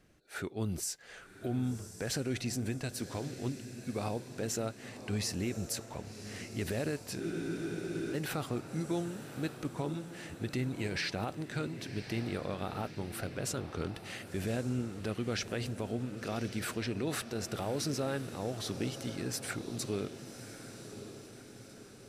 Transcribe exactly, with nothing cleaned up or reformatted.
für uns, um besser durch diesen Winter zu kommen und überhaupt besser durchs Leben zu kommen. Ihr werdet einfache Übungen mitbekommen, mit denen ihr starten könnt, mit denen ihr eure Atmung verbessern könnt. Wir werden darüber sprechen, warum gerade die frische Luft, das Draußensein auch so wichtig ist für unsere